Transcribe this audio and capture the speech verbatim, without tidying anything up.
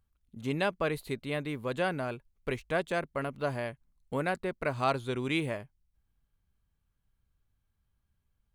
ਜਿਨ੍ਹਾਂ ਪਰਿਸਥਿਤੀਆਂ ਦੀ ਵਜ੍ਹਾ ਨਾਲ ਭ੍ਰਿਸ਼ਟਾਚਾਰ ਪਣਪਦਾ ਹੈ, ਉਨ੍ਹਾਂ ਤੇ ਪ੍ਰਹਾਰ ਜ਼ਰੂਰੀ ਹੈ।